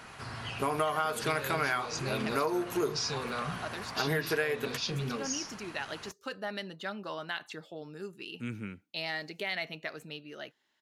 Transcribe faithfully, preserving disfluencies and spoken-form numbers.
Don't know how it's going to come out. No clue. I'm here today at the... You don't need to do that. Like, just put them in the jungle and that's your whole movie. Mm-hmm. And again, I think that was maybe like